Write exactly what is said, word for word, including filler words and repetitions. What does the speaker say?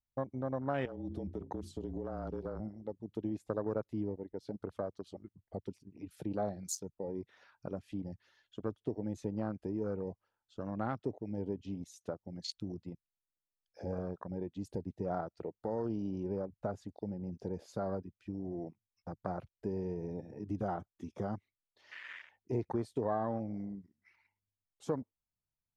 Non, non ho mai avuto un percorso regolare da, dal punto di vista lavorativo, perché ho sempre fatto, sono- fatto il, il freelance, poi alla fine, soprattutto come insegnante, io ero, sono nato come regista, come studi, eh, come regista di teatro, poi in realtà siccome mi interessava di più la parte didattica, e questo ha un... Insomma,